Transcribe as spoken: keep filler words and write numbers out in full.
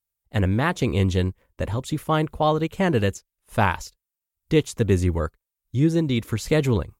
and a matching engine that helps you find quality candidates fast. Ditch the busy work. Use Indeed for scheduling,